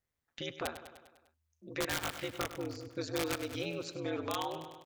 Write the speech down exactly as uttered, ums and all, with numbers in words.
pipa, empinava pipa com, com os meus amiguinhos, com meu irmão.